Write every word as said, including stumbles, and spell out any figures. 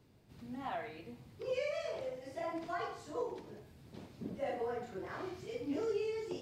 Married? Yes, and quite soon. They're going to announce it New Year's Eve.